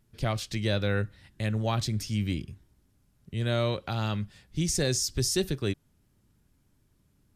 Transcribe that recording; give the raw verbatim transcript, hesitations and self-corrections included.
couch together and watching T V. You know, um, he says specifically,